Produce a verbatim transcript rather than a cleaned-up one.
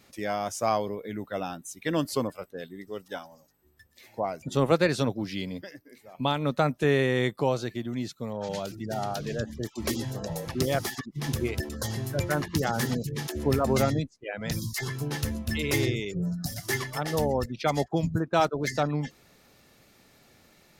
a Sauro e Luca Lanzi, che non sono fratelli, ricordiamolo. Quasi. Non sono fratelli, sono cugini. Esatto. Ma hanno tante cose che li uniscono al di là dell'essere cugini. Sono due artisti che da tanti anni collaborano insieme e hanno, diciamo, completato questa